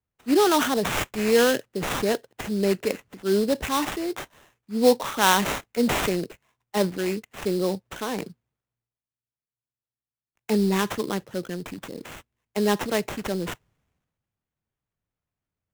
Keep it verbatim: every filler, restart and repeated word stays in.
you don't know how to steer the ship to make it through the passage, you will crash and sink every single time. And that's what my program teaches. And that's what I teach on this